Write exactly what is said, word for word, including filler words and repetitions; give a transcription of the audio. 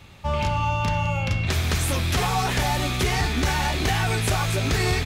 So go ahead and get mad, never talk to me.